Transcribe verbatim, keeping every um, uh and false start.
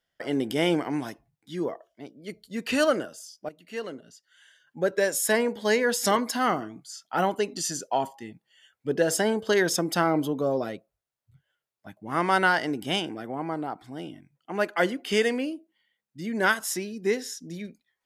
in the game, I'm like, you are, man, you, you're killing us. Like, you're killing us. But that same player sometimes, I don't think this is often, but that same player sometimes will go like, like, why am I not in the game? Like, why am I not playing? I'm like, are you kidding me? Do you not see this? Do you